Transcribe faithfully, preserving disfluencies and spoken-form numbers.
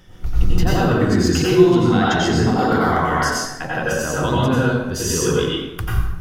Intellic uses cables and latches and other car parts at the Salonta facility.